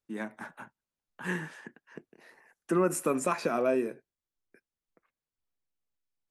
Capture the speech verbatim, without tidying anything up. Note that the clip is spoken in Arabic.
يا قلت له ما تستنصحش عليا.